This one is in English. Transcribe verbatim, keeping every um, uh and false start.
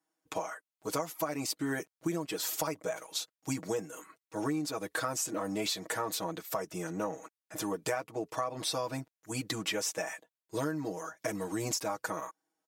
part. With our fighting spirit, we don't just fight battles, we win them. Marines are the constant our nation counts on to fight the unknown. And through adaptable problem solving, we do just that. Learn more at marines dot com.